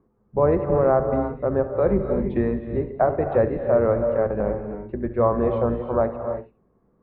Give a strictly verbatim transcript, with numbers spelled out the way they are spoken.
با یک مربی و مقداری بودجه یک اپ جدید طراحی کردند که به جامعهشان کمک می‌کند.